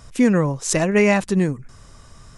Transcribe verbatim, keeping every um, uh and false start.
Funeral, Saturday afternoon.